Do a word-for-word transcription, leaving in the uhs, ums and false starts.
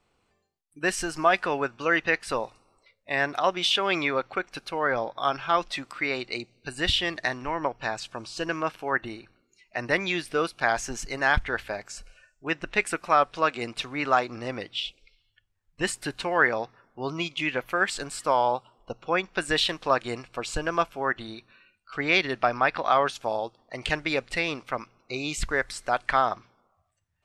This is Michael with Blurry Pixel, and I'll be showing you a quick tutorial on how to create a position and normal pass from Cinema four D, and then use those passes in After Effects with the PixelCloud plugin to relight an image. This tutorial will need you to first install the Point Position plugin for Cinema four D created by Michael Auerswald and can be obtained from A E scripts dot com.